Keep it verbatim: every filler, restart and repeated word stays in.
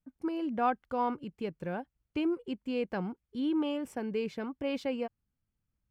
हॉट्मेल् dot com इत्यत्र team इत्येतं email सन्देशं प्रेषय।